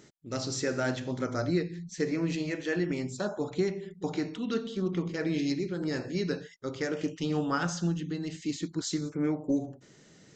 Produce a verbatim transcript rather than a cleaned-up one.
da sociedade contrataria seria um engenheiro de alimentos. Sabe por quê? Porque tudo aquilo que eu quero ingerir para minha vida, eu quero que tenha o máximo de benefício possível para o meu corpo.